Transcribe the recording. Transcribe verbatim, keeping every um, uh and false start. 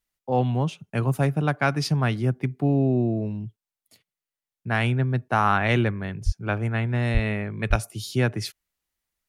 Όμως, εγώ θα ήθελα κάτι σε μαγεία τύπου να είναι με τα elements, δηλαδή να είναι με τα στοιχεία της